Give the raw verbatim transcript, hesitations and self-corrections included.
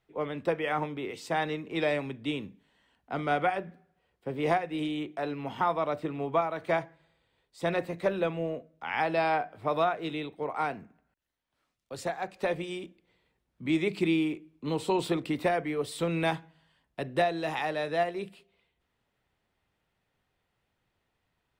ومن تبعهم بإحسان إلى يوم الدين. أما بعد، ففي هذه المحاضرة المباركة سنتكلم على فضائل القرآن، وسأكتفي بذكر نصوص الكتاب والسنة الدالة على ذلك،